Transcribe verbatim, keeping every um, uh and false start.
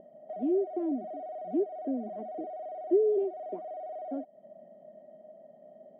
じゅうさんじじゅっぷん発普通列車